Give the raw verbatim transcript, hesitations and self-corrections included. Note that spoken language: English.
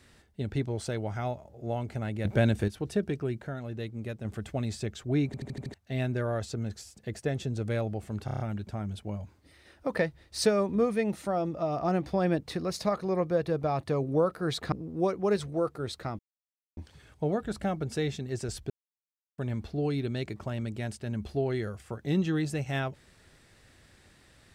You know, people say, well, how long can I get benefits? Well, typically, currently, they can get them for twenty-six weeks, and there are some ex- extensions available from time to time as well. Okay, so moving from uh, unemployment to, let's talk a little bit about uh, workers' comp. What What is workers' comp? Well, workers' compensation is a specific for an employee to make a claim against an employer for injuries they have